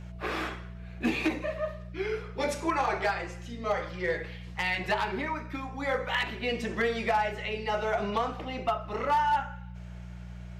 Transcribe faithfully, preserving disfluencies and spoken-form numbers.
What's going on, guys? T-Mart here, and I'm here with Coop. We are back again to bring you guys another monthly Babra